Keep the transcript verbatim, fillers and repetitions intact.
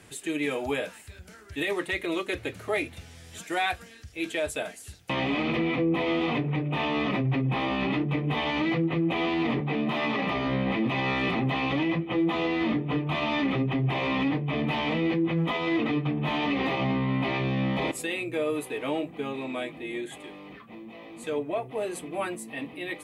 the studio with. Today we're taking a look at the Crate Strat H S S. The saying goes, they don't build them like they used to. So what was once an inexpensive